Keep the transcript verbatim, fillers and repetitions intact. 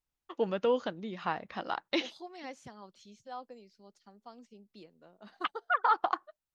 我们都很厉害，看来。我后面还想好提示要跟你说长方形扁的。